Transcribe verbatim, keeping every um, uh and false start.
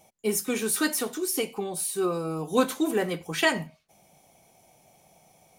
Et ce que je souhaite surtout, c'est qu'on se retrouve l'année prochaine.